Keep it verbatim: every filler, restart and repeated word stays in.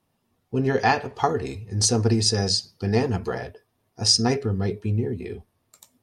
When you're at a party and somebody says "banana bread", a sniper might be near you.